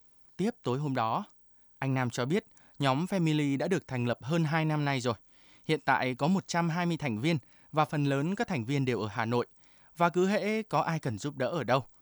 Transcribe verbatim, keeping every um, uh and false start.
Tiếp tối hôm đó, anh Nam cho biết nhóm Family đã được thành lập hơn hai năm nay rồi. Hiện tại có một trăm hai mươi thành viên và phần lớn các thành viên đều ở Hà Nội. Và cứ hễ có ai cần giúp đỡ ở đâu